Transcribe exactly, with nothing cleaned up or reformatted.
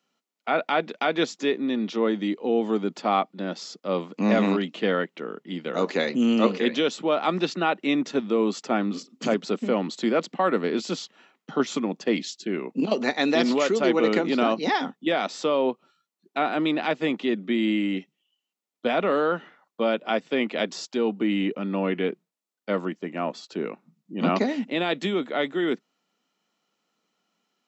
I, I, I just didn't enjoy the over-the-topness of mm-hmm. every character either. Okay, mm. okay. It just well, I'm just not into those times types of films too. That's part of it. It's just personal taste too. No, that, and that's what truly what it comes of, you know, to. Yeah, yeah. So, I mean, I think it'd be better, but I think I'd still be annoyed at everything else too. You know, okay. And I do. I agree with.